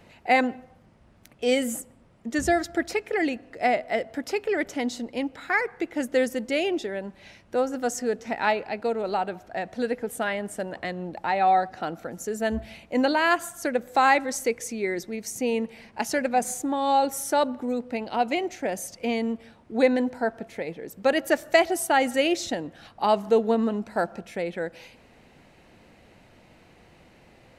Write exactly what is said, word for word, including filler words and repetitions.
um, is deserves particularly uh, uh, particular attention, in part because there's a danger, and those of us who I, I go to a lot of uh, political science and, and I R conferences, and in the last sort of five or six years we've seen a sort of a small subgrouping of interest in women perpetrators, but it's a fetishization of the woman perpetrator.